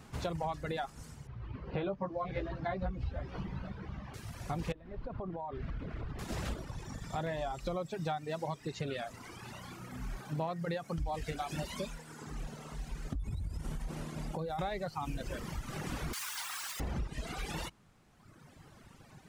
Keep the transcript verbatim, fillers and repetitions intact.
चल बहुत बढ़िया। खेलो फुटबॉल खेलेंगे गाइस, हम हम खेलेंगे इसका फुटबॉल। अरे यार चलो चल जान दिया, बहुत पीछे लिया है। बहुत बढ़िया फुटबॉल खेला हमने इससे। कोई आ रहा है क्या सामने से?